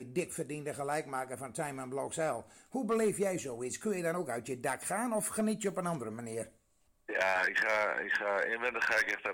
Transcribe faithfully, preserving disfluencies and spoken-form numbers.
dik verdiende gelijkmaker van Time en Blok-Zeil. Hoe beleef jij zoiets? Kun je dan ook uit je dak gaan of geniet je op een andere manier? Ja, ik ga, ik ga inwendig ga ik echt